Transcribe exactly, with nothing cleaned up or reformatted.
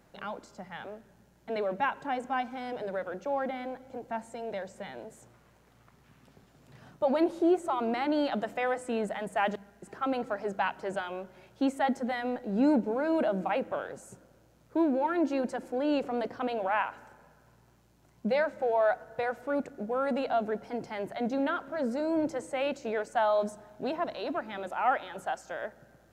out to him. And they were baptized by him in the river Jordan, confessing their sins. But when he saw many of the Pharisees and Sadducees coming for his baptism, he said to them, "You brood of vipers, who warned you to flee from the coming wrath? Therefore, bear fruit worthy of repentance, and do not presume to say to yourselves, 'We have Abraham as our ancestor.'